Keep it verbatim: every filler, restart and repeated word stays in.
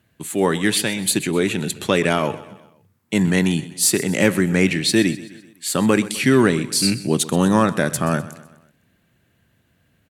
before, your same situation is played out in many, in every major city. Somebody curates mm-hmm. what's going on at that time.